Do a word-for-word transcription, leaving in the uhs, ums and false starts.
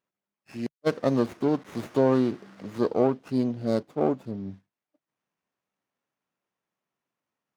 He yet understood the story the old king had told him.